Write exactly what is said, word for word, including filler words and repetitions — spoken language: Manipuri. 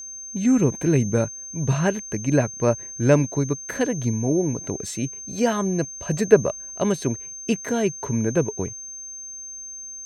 ꯌꯨꯔꯣꯞꯇ ꯂꯩꯕ ꯚꯥꯔꯠꯇꯒꯤ ꯂꯥꯛꯄ ꯂꯝꯀꯣꯏꯕ ꯈꯔꯒꯤ ꯃꯑꯣꯡ ꯃꯇꯧ ꯑꯁꯤ ꯌꯥꯝꯅ ꯐꯖꯗꯕ ꯑꯃꯁꯨꯡ ꯏꯀꯥꯏ ꯈꯨꯝꯅꯗꯕ ꯑꯣꯏ꯫